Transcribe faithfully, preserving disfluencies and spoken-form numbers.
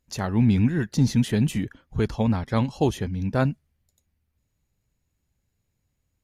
假如明日进行选举，会投哪张候选名单？